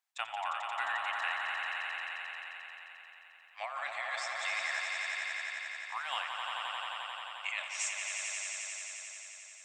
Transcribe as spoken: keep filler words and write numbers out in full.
Tomorrow, where are you taking me? Marvin Harrison Junior Really? Yes.